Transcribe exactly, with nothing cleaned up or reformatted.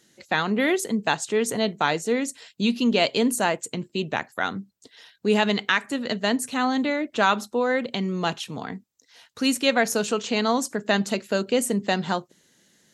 founders, investors, and advisors you can get insights and feedback from. We have an active events calendar, jobs board, and much more. Please give our social channels for FemTech Focus and FemHealth